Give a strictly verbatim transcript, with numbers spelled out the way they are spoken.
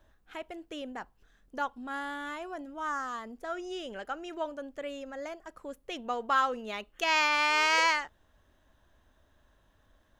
ให้เป็นธีมแบบดอกไม้หวานๆเจ้าหญิงแล้วก็มีวงดนตรีมาเล่นอะคูสติกเบาๆอย่างเงี้ยแก